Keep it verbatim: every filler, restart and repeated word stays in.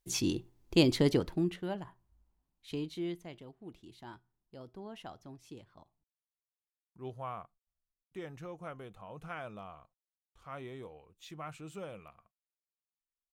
起，电车就通车了。谁知在这物体上有多少宗邂逅？如花，电车快被淘汰了，他也有七八十岁了。